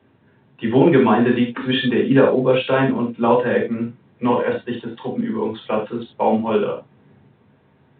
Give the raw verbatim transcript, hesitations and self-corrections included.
Die Wohngemeinde liegt zwischen der Ida Oberstein und Lauterecken nordöstlich des Truppenübungsplatzes Baumholder.